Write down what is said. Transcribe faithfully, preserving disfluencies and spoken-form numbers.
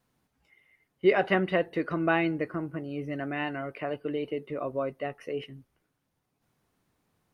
He attempted to combine the companies in a manner calculated to avoid taxation.